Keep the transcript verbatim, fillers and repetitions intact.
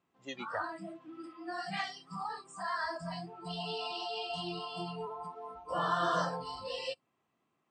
ജീവിക്കാം.